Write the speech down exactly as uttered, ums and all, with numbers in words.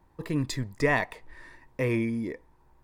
looking to deck a